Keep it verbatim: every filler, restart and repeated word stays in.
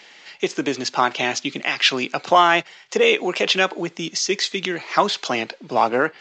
It's the business podcast you can actually apply. Today, we're catching up with the six-figure houseplant blogger,